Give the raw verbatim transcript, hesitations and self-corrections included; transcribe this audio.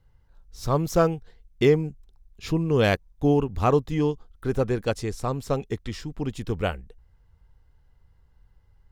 Samsung M শূন্য এক core ভারতীয় ক্রেতাদের কাছে স্যামসাং একটি সুপরিচিত ব্র্যান্ড